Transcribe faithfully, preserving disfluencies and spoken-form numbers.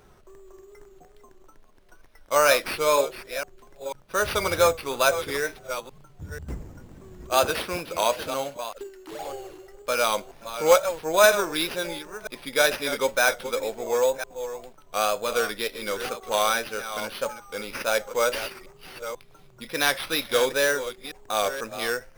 Alright, so, first I'm gonna go to the left here. Uh, this room's optional. But, um, for, what, for whatever reason, if you guys need to go back to the overworld, uh, whether to get, you know, supplies or finish up any side quests, you can actually go there, uh, from here.